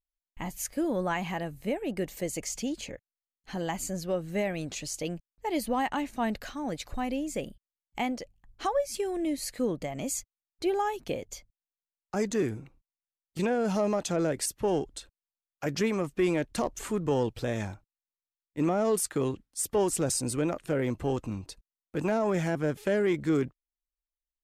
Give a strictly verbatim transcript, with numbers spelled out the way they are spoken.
At school, I had a very good physics teacher. Her lessons were very interesting. That is why I find college quite easy. And how is your new school, Dennis? Do you like it? I do. You know how much I like sport. I dream of being a top football player. In my old school, sports lessons were not very important, but now we have a very good